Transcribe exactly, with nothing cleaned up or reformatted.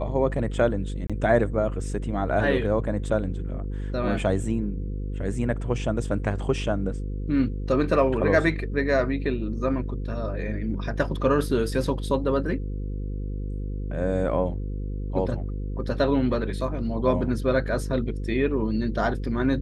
هو كان تشالنج، يعني انت عارف بقى قصتي مع الاهل وكده، ايوه هو كان تشالنج اللي هو هم تمام. مش عايزين مش عايزينك تخش هندسه، فانت هتخش هندسه امم طب انت لو رجع خلاص. بيك رجع بيك الزمن، كنت ه... يعني هتاخد قرار س- سياسة واقتصاد ده بدري؟ اه اه اه كنت هت... طبعا. كنت هتاخده من بدري صح؟ الموضوع اه بالنسبة لك اسهل بكتير، وان انت عارف تمانج